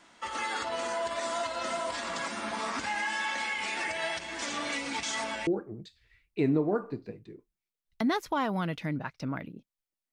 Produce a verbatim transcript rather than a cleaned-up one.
Important in the work that they do. And that's why I want to turn back to Marty.